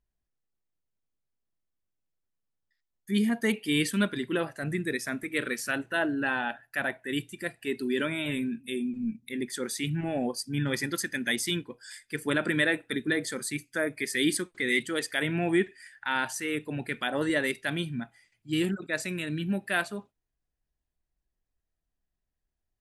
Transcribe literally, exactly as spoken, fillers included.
Fíjate que es una película bastante interesante que resalta las características que tuvieron en, en El Exorcismo mil novecientos setenta y cinco, que fue la primera película de exorcista que se hizo, que de hecho Scary Movie hace como que parodia de esta misma. Y ellos lo que hacen en el mismo caso.